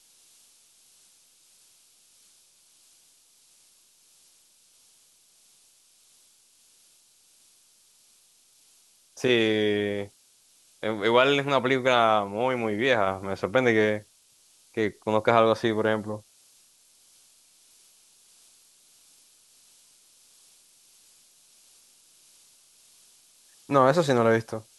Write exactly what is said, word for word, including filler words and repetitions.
Sí, i- igual es una película muy, muy vieja. Me sorprende que, que conozcas algo así, por ejemplo. No, eso sí no lo he visto.